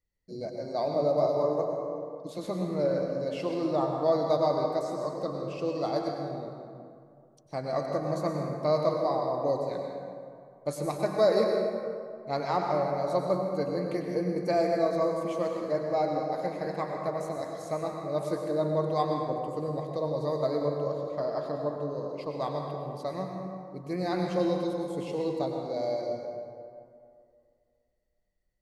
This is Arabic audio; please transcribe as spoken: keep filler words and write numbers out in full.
ال- العملاء بقى بره، خصوصا إن الشغل اللي عن بعد ده بقى بيكسب اكتر من الشغل العادي، من يعني اكتر مثلا من تلات اربع مرات يعني. بس محتاج بقى ايه، يعني أعمل- يعني اظبط اللينكد ان بتاعي كده، ازود فيه شويه حاجات بقى، اخر حاجات عملتها مثلا اخر سنه، ونفس الكلام برضو اعمل بورتفوليو محترم وازود عليه برضو اخر ح- اخر برضو شغل عملته من سنه. والدنيا يعني ان شاء الله تظبط في الشغل بتاع ال-